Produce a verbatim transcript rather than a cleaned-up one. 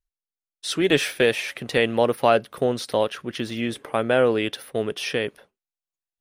Swedish fish contain modified cornstarch which is used primarily to form its shape.